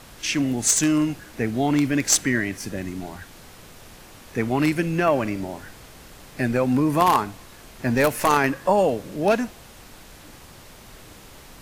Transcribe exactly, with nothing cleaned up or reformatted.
will soon, they won't even experience it anymore. They won't even know anymore. And they'll move on. And they'll find, oh, what